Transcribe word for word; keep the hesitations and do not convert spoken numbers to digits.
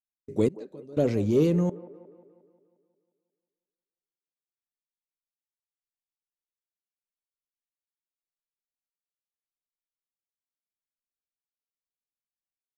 cuenta cuando era relleno?